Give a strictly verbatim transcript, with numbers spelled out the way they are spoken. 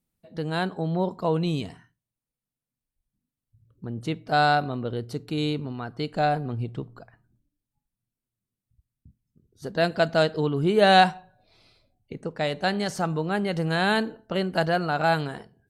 dengan umur kauniyah. Mencipta, memberi rezeki, mematikan, menghidupkan. Sedangkan tauhid uluhiyah itu kaitannya, sambungannya dengan perintah dan larangan.